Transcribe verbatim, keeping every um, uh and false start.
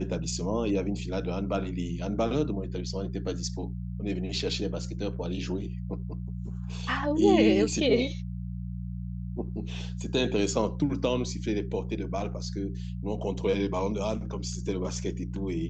établissement, il y avait une finale de handball et les handballeurs de mon établissement n'étaient pas dispo. On est venu chercher les basketteurs pour aller jouer. Ah ouais, ok. C'était... c'était intéressant. Tout le temps, on nous sifflait les portées de balles parce que nous, on contrôlait les ballons de hand comme si c'était le basket et tout. Et